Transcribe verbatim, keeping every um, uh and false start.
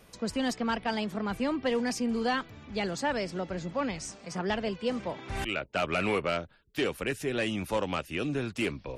Cuestiones que marcan la información, pero una sin duda, ya lo sabes, lo presupones, es hablar del tiempo. La Tabla Nueva te ofrece la información del tiempo.